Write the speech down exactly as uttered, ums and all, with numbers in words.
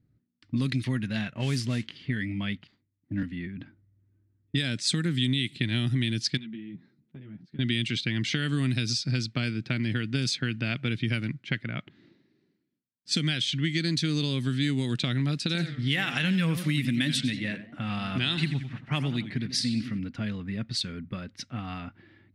Looking forward to that. Always like hearing Mike interviewed. Yeah, it's sort of unique, you know. I mean, it's going to be anyway. It's going to be interesting. I'm sure everyone has has by the time they heard this heard that, but if you haven't, check it out. So, Matt, should we get into a little overview of what we're talking about today? Yeah, I don't know if we even mentioned it yet. Uh, no? People probably could have seen from the title of the episode, but uh,